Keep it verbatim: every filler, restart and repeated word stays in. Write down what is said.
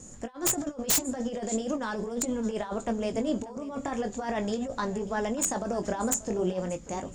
గ్రామ సభలో మిషన్ భగీరథ నీరు నాలుగు రోజుల నుండి రావటం లేదని బోరు మోటార్ల ద్వారా నీళ్లు అందివ్వాలని సభలో గ్రామస్తులు లేవనెత్తారు.